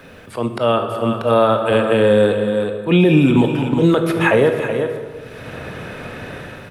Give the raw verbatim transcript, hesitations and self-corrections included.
فانت فانت آه، آه، كل المطلوب منك في الحياه في الحياه